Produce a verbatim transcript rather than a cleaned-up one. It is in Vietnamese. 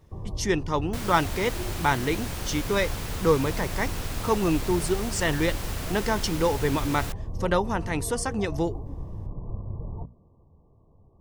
truyền thống đoàn kết, bản lĩnh, trí tuệ, đổi mới cải cách, không ngừng tu dưỡng, rèn luyện, nâng cao trình độ về mọi mặt, phấn đấu hoàn thành xuất sắc nhiệm vụ.